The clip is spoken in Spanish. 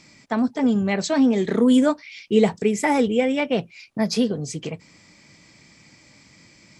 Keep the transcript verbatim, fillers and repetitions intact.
estamos tan inmersos en el ruido y las prisas del día a día que, no chicos, ni siquiera